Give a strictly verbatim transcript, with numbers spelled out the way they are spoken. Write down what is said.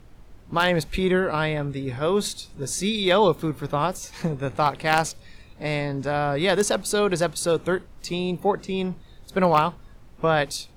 My name is Peter. I am the host, the C E O of Food for Thoughts, the Thoughtcast. And uh, yeah, this episode is episode thirteen, fourteen. It's been a while, but